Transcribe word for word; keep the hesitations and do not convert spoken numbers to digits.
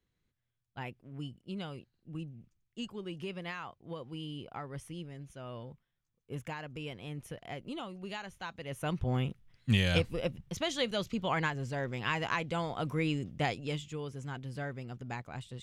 like we, you know, we equally giving out what we are receiving. So it's got to be an end to, you know, we got to stop it at some point. Yeah. If, if, especially if those people are not deserving. I, I don't agree that Yes Jules is not deserving of the backlash that